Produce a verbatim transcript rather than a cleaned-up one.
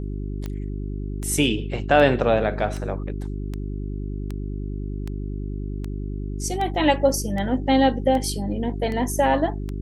Sí, está dentro de la casa el objeto. Si no está en la cocina, no está en la habitación y no está en la sala,